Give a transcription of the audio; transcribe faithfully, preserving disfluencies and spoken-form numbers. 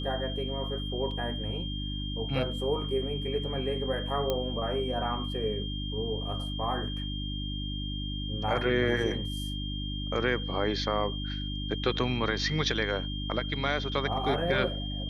क्या कहते हैं कि मैं फिर फोर्ट नाइट नहीं, वो कंसोल गेमिंग के लिए तो मैं लेके बैठा हुआ हूँ भाई आराम से, वो असफाल्ट अरे अरे भाई साहब, तो तुम रेसिंग में चले गए। हालांकि मैं सोचा था कि